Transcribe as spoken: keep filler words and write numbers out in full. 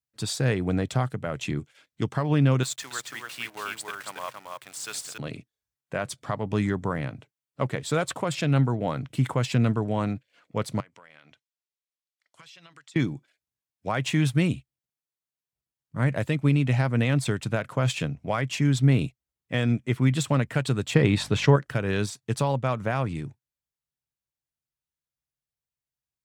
to say when they talk about you. You'll probably notice two or three keywords that come up, come up consistently. That's probably your brand. Okay, so that's question number one. Key question number one, what's my brand? Question number two, why choose me? Right? I think we need to have an answer to that question. Why choose me? And if we just want to cut to the chase, the shortcut is it's all about value.